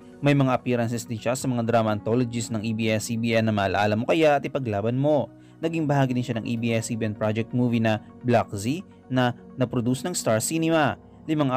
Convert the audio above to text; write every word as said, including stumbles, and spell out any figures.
May mga appearances din siya sa mga drama anthologies ng A B S C B N na maalala mo kaya at ipaglaban mo. Naging bahagi din siya ng A B S C B N project movie na Black Z na naproduce ng Star Cinema. Limang